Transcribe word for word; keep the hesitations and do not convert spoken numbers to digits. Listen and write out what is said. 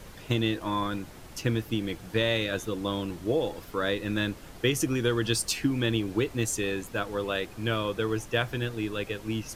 pin it on Timothy McVeigh as the lone wolf, right? And then basically there were just too many witnesses that were like, no, there was definitely like at least